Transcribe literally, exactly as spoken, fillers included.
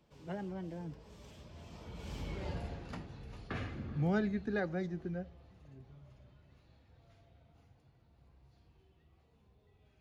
बघा बघा बघा मोबाईल कितीला पाहिजे तुला